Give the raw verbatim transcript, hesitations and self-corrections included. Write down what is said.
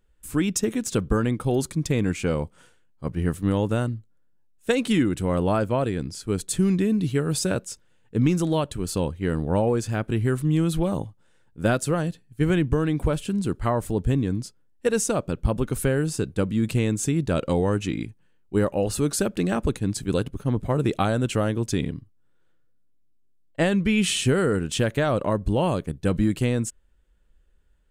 free tickets to Burning Coal's Container Show. Hope to hear from you all then. Thank you to our live audience who has tuned in to hear our sets. It means a lot to us all here, and we're always happy to hear from you as well. That's right. If you have any burning questions or powerful opinions, hit us up at public affairs at w k n c dot org. We are also accepting applicants if you'd like to become a part of the Eye on the Triangle team. And be sure to check out our blog at W K N C.